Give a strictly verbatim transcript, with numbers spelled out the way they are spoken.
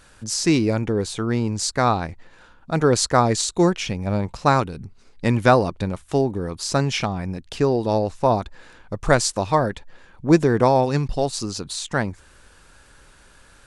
sea under a serene sky, under a sky scorching and unclouded, enveloped in a fulgur of sunshine that killed all thought, oppressed the heart, withered all impulses of strength.